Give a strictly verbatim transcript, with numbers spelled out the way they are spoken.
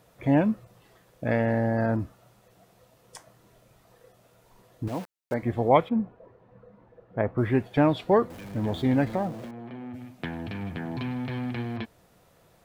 can. And you know, thank you for watching. I appreciate the channel support, and we'll see you next time.